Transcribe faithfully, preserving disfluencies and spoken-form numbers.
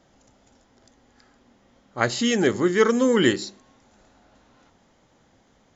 афина вы вернулись